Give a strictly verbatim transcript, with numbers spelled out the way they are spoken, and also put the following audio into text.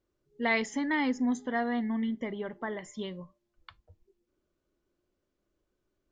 La escena es mostrada en un interior palaciego.